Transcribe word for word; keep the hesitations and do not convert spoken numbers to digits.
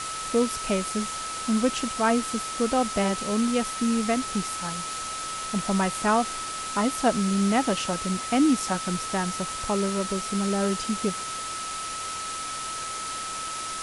those cases in which advice is good or bad only as the event decides, and for myself, I certainly never should in any circumstance of tolerable similarity given.